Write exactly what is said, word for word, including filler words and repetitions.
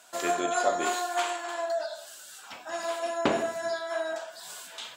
ter dor de cabeça.